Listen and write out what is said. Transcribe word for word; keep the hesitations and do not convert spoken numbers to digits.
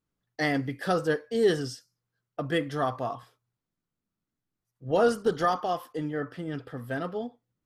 And because there is a big drop-off, was the drop-off, in your opinion, preventable?